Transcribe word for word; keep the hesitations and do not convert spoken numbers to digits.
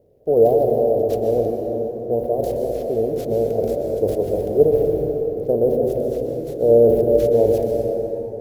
Foi a contato com os clientes, né, as pessoas brasileiras, também é,